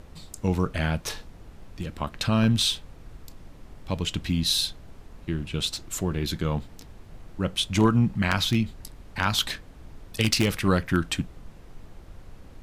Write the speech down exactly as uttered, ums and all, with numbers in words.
over at the Epoch Times, published a piece here just four days ago. Reps Jordan Massey ask A T F director to